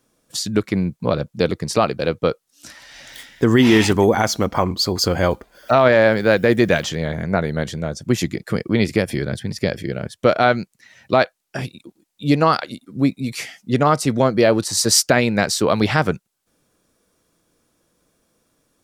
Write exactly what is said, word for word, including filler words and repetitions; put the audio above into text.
looking, well, they're, they're looking slightly better, but the reusable asthma pumps also help. Oh yeah, I mean, they, they did actually. Yeah. Now that you mentioned those, we should get. We, we need to get a few of those. We need to get a few of those. But um, like United, we you, United won't be able to sustain that sort, and we haven't.